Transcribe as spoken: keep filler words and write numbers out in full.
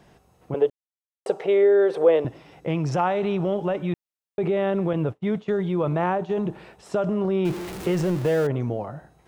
When the appears, when anxiety won't let you again, when the future you imagined suddenly isn't there anymore.